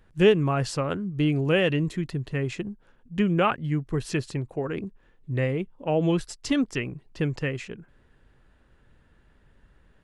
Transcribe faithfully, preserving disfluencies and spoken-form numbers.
Then, my son, being led into temptation, do not you persist in courting, nay, almost tempting temptation.